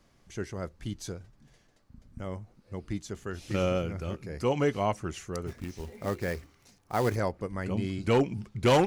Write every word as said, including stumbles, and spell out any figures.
I'm sure she'll have pizza. No, no pizza for people. Uh, no? don't, okay. don't make offers for other people. Okay, I would help, but my don't, knee. Don't don't